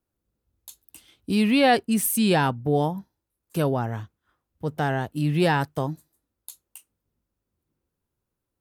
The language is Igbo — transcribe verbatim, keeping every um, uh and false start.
iri isii abụọ kewara pụtara iri atọ.